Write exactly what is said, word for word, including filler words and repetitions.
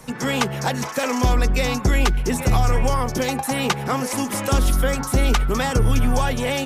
Green, I just cut them off like gangrene. It's the art of war, I'm painting. I'm a superstar, she fainting. No matter who you are, you ain't